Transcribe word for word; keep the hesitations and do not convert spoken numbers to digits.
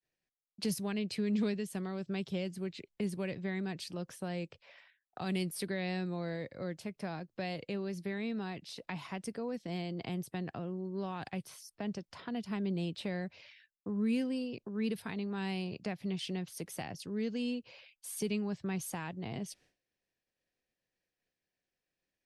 just wanted to enjoy the summer with my kids, which is what it very much looks like on Instagram or, or TikTok. But it was very much, I had to go within and spend a lot. I spent a ton of time in nature, really redefining my definition of success, really sitting with my sadness,